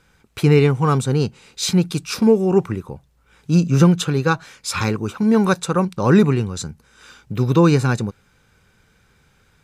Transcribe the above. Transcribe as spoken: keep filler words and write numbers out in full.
비 내린 호남선이 신익희 추모곡으로 불리고 이 유정철이가 사 일구 혁명가처럼 널리 불린 것은 누구도 예상하지 못